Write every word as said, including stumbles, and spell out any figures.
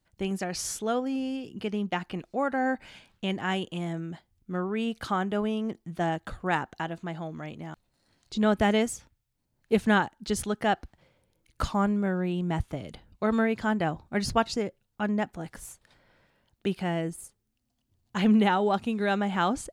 Things are slowly getting back in order, and I am Marie Kondoing the crap out of my home right now. Do you know what that is? If not, just look up KonMari method or Marie Kondo, or just watch it on Netflix, because I'm now walking around my house